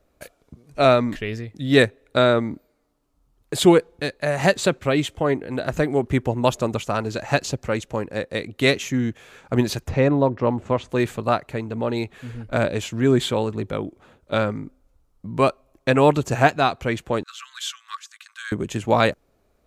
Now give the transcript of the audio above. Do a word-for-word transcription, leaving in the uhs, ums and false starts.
Um, Crazy. Yeah. Um, so it, it, it hits a price point, and I think what people must understand is it hits a price point. It, it gets you, I mean, it's a ten lug drum, firstly, for that kind of money. Mm-hmm. Uh, it's really solidly built. Um, but in order to hit that price point, there's only so much they can do, which is why